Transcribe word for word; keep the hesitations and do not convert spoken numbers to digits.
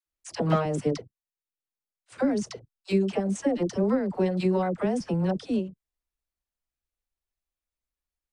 Customize it. First, you can set it to work when you are pressing a key.